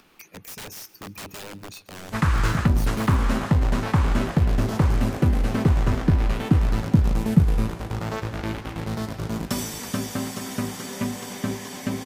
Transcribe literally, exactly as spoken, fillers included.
access to data which are